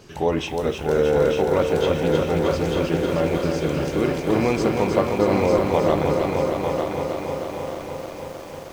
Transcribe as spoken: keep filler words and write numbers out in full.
școli și către populația civilă pentru a se înțelege cât mai multe semnături, urmând să contactăm